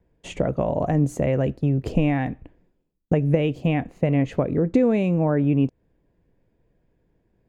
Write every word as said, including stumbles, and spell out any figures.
struggle and say like, you can't, like they can't finish what you're doing, or you need